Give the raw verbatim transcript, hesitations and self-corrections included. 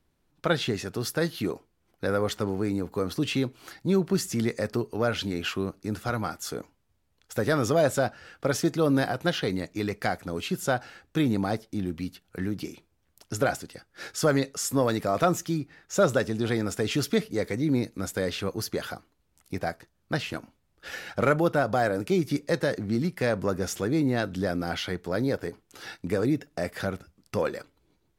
Прочесть эту статью, для того, чтобы вы ни в коем случае не упустили эту важнейшую информацию. Статья называется «Просветленное отношение» или «Как научиться принимать и любить людей». Здравствуйте! С вами снова Николай Танский, создатель движения «Настоящий успех» и Академии «Настоящего успеха». Итак, начнем. Работа Байрон Кейти – это великое благословение для нашей планеты, говорит Экхарт Толле.